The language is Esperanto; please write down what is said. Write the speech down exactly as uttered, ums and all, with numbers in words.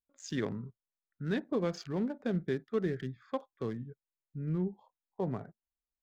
Tion ne povas longatempe toleri fortoj, nur homaj.